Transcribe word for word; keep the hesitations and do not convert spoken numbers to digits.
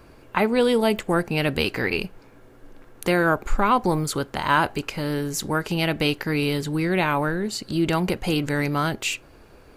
I really liked working at a bakery. There are problems with that because working at a bakery is weird hours. You don't get paid very much.